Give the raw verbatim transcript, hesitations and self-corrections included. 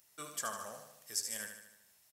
terminal is entered